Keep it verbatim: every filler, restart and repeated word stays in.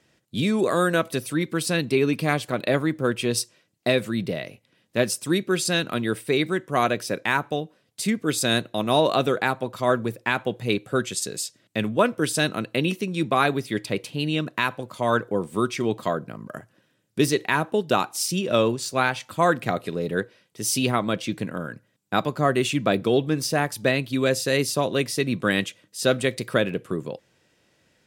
You earn up to three percent daily cash on every purchase every day. That's three percent on your favorite products at Apple, two percent on all other Apple Card with Apple Pay purchases, and one percent on anything you buy with your titanium Apple Card or virtual card number. Visit apple.co slash card calculator to see how much you can earn. Apple Card issued by Goldman Sachs Bank U S A, Salt Lake City branch, subject to credit approval.